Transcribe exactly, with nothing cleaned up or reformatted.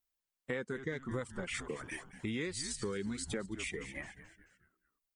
Это как в автошколе. Есть стоимость обучения.